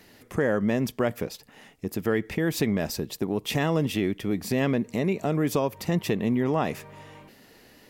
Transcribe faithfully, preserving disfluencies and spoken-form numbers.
Prayer, Men's Breakfast. It's a very piercing message that will challenge you to examine any unresolved tension in your life.